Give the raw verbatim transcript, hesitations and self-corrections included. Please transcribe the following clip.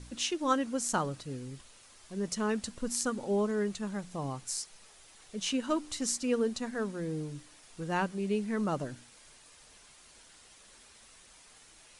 What she wanted was solitude, and the time to put some order into her thoughts, and she hoped to steal into her room without meeting her mother.